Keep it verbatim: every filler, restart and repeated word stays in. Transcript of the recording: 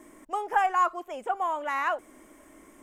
มึงเคยรอกูสี่ชั่วโมงแล้ว